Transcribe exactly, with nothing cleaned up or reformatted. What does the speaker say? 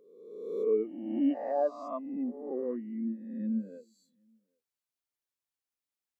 We have something for you in this.